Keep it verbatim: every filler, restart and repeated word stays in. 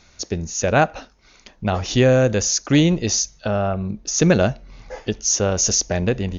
It's been set up. Now here the screen is um, similar. It's uh, suspended in the